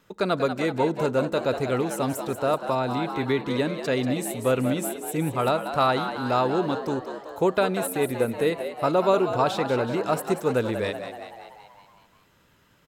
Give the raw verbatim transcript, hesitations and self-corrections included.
ಅಶೋಕನ ಬಗ್ಗೆ ಬೌದ್ಧ ದಂತಕಥೆಗಳು ಸಂಸ್ಕೃತ, ಪಾಲಿ, Tibetan, Chinese, Burmese, Sinhala, Thai, Lao ಮತ್ತು ಖೋಟಾನೀಸ್ ಸೇರಿದಂತೆ ಹಲವಾರು ಭಾಷೆಗಳಲ್ಲಿ ಅಸ್ತಿತ್ವದಲ್ಲಿವೆ.